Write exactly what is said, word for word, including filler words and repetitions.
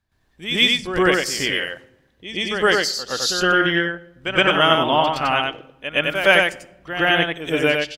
These bricks here, these bricks are sturdier, been around a long time, and in fact, granite is actually